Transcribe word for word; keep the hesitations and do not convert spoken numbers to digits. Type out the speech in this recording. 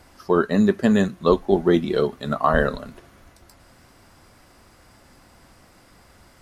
for independent local radio in Ireland.